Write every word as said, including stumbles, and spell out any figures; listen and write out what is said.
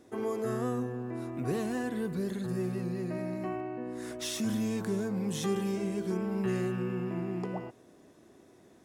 Бер-бирде жүрегім жүрегіңнен